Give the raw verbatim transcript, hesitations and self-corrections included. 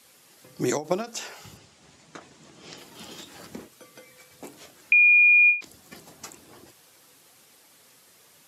Let me open it.